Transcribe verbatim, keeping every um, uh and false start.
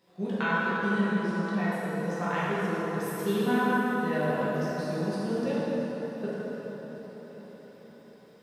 Gutachten in 'nem Gesundheits also, das war eigentlich so das Thema der, ähm, Diskussionsrunde. Und